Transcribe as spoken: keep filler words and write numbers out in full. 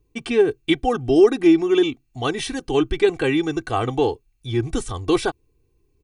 എനിക്ക് ഇപ്പോൾ ബോഡ് ഗെയിമുകളിൽ മനുഷ്യരെ തോൽപ്പിക്കാൻ കഴിയുമെന്ന് കാണുമ്പോ എന്ത് സന്തോഷാ.